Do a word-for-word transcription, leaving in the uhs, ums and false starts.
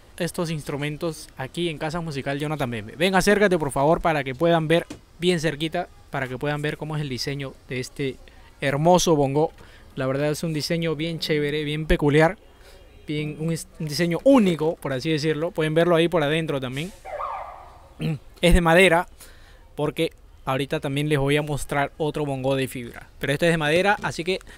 estos instrumentos aquí en Casa Musical Jonathan Bembe. Ven, acércate por favor para que puedan ver bien cerquita, para que puedan ver cómo es el diseño de este hermoso bongo. La verdad es un diseño bien chévere, bien peculiar, bien, un, un diseño único, por así decirlo. Pueden verlo ahí por adentro también. Es de madera, porque ahorita también les voy a mostrar otro bongo de fibra, pero este es de madera, así que